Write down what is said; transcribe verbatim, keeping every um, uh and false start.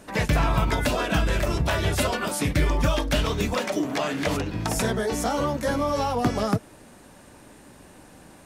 Que estábamos fuera de ruta y eso no sirvió. Yo te lo digo en español. Se pensaron que no daba más.